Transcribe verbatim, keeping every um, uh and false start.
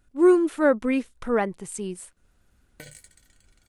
Room for a brief parenthesis.